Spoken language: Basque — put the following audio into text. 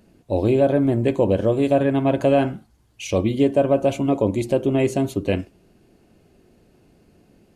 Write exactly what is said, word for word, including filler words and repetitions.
Hogeigarren mendeko berrogeigarren hamarkadan, Sobietar Batasuna konkistatu nahi izan zuten.